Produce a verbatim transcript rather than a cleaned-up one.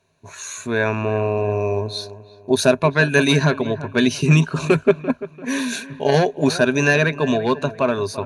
Uf, veamos, usar papel de lija como papel higiénico o usar vinagre como gotas para los ojos.